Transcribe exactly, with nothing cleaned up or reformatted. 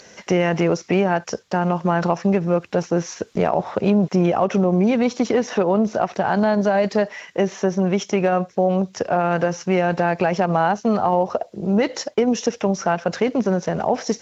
Der D O S B hat da nochmal darauf hingewirkt, dass es ja auch ihm die Autonomie wichtig ist. Für uns auf der anderen Seite ist es ein wichtiger Punkt, dass wir da gleichermaßen auch mit im Stiftungsrat vertreten sind. Es ist ja ein Aufsicht.